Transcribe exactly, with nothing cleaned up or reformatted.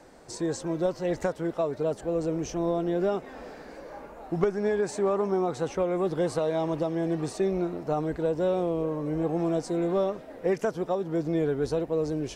სიესმოდაც ერთად ვიყავით, რაც ყველაზე მნიშვნელოვანია და უბედნიერესი ვარ, რომ მე მაქვს საშუალება დღეს აი ამ ადამიანების წინ დამეკრა და მიმიღო მონაწილეობა. ერთად ვიყავით ბედნიერები, ეს არის ყველაზე მნიშვნელოვანი.